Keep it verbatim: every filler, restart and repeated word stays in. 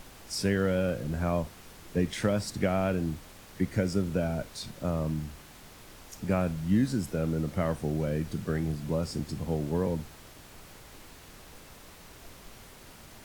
Sarah and how they trust God, and because of that, um, God uses them in a powerful way to bring his blessing to the whole world.